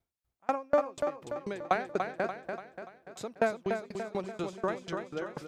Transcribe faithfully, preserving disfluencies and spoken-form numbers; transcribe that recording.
I don't know those people. You may laugh at that. Sometimes we see someone who's a stranger there.